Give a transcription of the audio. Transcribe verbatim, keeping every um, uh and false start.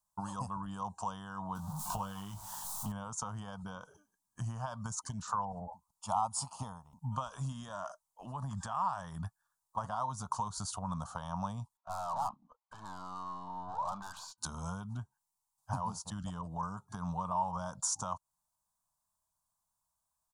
reel-to-reel player would play, you know, so he had to, he had this control. Job security. But he, uh, when he died, like, I was the closest one in the family um, who understood how a studio worked and what all that stuff